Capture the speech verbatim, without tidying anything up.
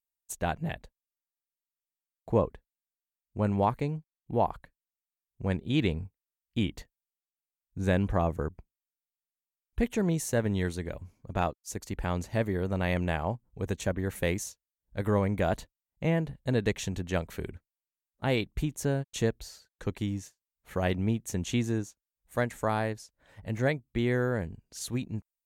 dot net. Quote, "When walking, walk. When eating, eat." Zen proverb. Picture me seven years ago, about sixty pounds heavier than I am now, with a chubbier face, a growing gut, and an addiction to junk food. I ate pizza, chips, cookies, fried meats and cheeses, French fries, and drank beer and sweetened